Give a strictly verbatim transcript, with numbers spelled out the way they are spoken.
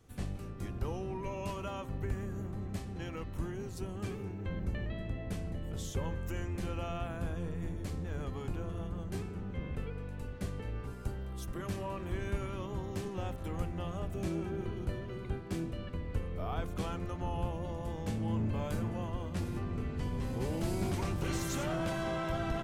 You know, Lord, I've been in a prison for something that I never done. Spin one hill after another, I've climbed them all one by one. Oh, but this time